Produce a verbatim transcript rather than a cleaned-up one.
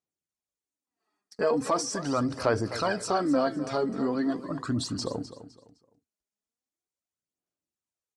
Er umfasst die Landkreise Crailsheim, Mergentheim, Öhringen und Künzelsau.